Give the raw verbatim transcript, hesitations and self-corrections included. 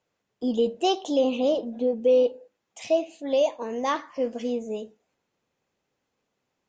Il est éclairé de baies tréflées en arc brisé.